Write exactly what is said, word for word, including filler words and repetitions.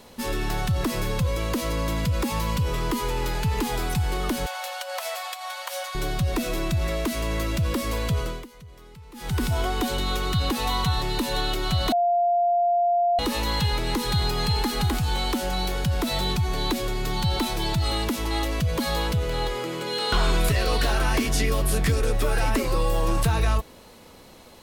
ゼロからいちを作るプライドを疑う